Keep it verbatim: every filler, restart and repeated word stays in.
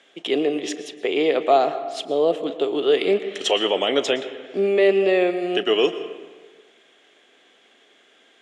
igen, inden vi skal tilbage og bare smadre fuldt derudad, ikke? Det tror vi var mange, der tænkte. Men øhm, det blev ved.